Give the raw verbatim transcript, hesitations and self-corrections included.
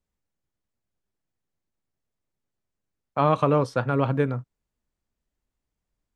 اه خلاص احنا لوحدنا.